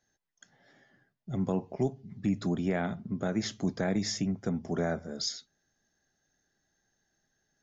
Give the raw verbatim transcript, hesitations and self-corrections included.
Amb el club vitorià va disputar-hi cinc temporades.